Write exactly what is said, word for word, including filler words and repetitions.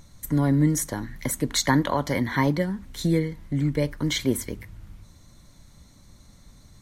Neumünster. Es gibt Standorte in Heide, Kiel, Lübeck und Schleswig.